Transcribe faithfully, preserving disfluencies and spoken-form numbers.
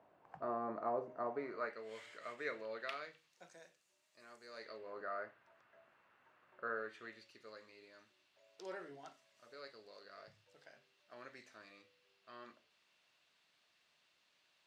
Um, I'll I'll be like a little I'll be a little guy. Okay. And I'll be like a little guy. Or should we just keep it like medium? Whatever you want. I'll be like a little guy. Okay. I want to be tiny. Um.